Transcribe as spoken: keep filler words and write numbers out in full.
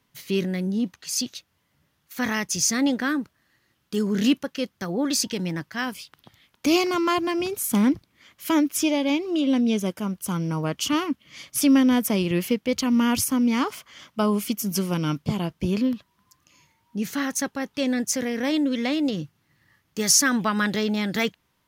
Verina ny hiboka isika. Fa raha tsy izany angamba, de ho ripaka eto daholo isika menakavy. Tena marina mihitsy izany, fa ny tsirairay ny mila miezaka mijanona ao an-trano sy manaja ireo fepetra maro samihafa mba ho fitsinjovana amin'ny mpiarabelona. Ny fahatsapatena ny tsirairay no ilainy, dia samy mba mandray ny andraikitra